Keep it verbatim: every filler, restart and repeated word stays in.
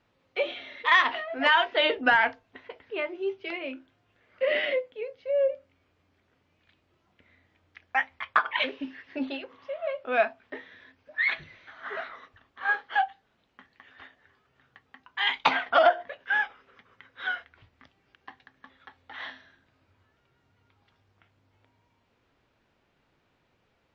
Ah, now taste back. Yes, he's chewing. Keep chewing. Keep chewing. What?